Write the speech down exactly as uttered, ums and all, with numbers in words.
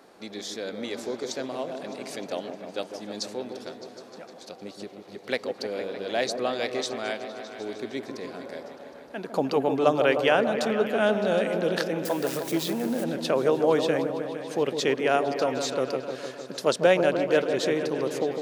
die dus uh, meer voorkeurstemmen hadden. En ik vind dan dat die mensen voor moeten gaan. Dus dat niet je, je plek op de, de lijst belangrijk is, maar hoe het publiek er tegenaan kijkt. En er komt ook een belangrijk jaar natuurlijk aan uh, in de richting van de verkiezingen. En het zou heel mooi zijn voor het C D A althans. Dat er, het was bijna die derde zetel dat volgende